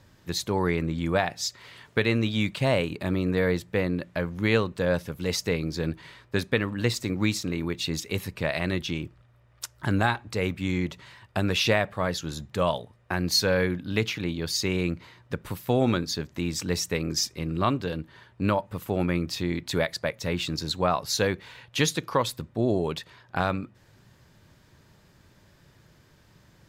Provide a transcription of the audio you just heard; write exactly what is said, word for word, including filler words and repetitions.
the story in the U S. But in the U K, I mean, there has been a real dearth of listings, and there's been a listing recently, which is Ithaca Energy, and that debuted, and the share price was dull. And so literally you're seeing the performance of these listings in London not performing to, to expectations as well. So just across the board, um,